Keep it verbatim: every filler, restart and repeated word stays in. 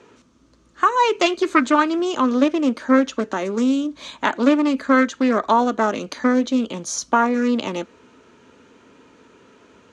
Hi, thank you for joining me on Living Encouraged with Eileen. At Living Encouraged, we are all about encouraging, inspiring, and